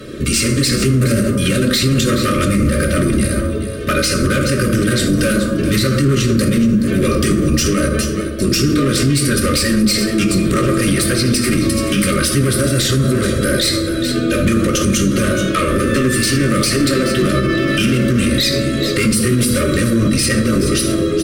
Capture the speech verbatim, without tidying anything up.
disset de setembre hi ha eleccions al Parlament de Catalunya. Per assegurar-te que podràs votar, ves al teu ajuntament o al teu consolat. Consulta les llistes del cens i comprova que hi estàs inscrit i que les teves dades són correctes. També ho pots consultar al web de l'oficina del cens electoral. I ne punt es. Tens temps del deu al disset d'agost.